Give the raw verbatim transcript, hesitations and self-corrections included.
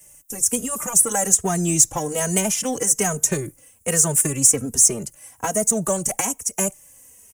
Let's get you across the latest One News poll. Now, National is down two. It is on thirty-seven percent. Uh, that's all gone to ACT. ACT